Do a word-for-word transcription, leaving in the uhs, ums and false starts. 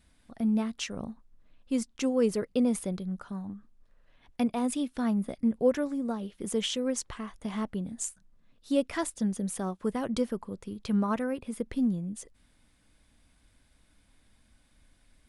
and natural. His joys are innocent and calm. And as he finds that an orderly life is the surest path to happiness, he accustoms himself without difficulty to moderate his opinions